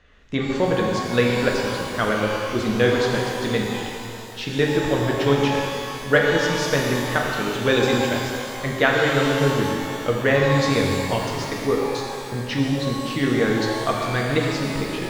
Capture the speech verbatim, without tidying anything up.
The improvidence of Lady Blessington, however, was in no respect diminished. She lived upon her jointure, recklessly spending capital as well as interest, and gathering under her roof a rare museum of artistic works, from jewels and curios up to magnificent pictures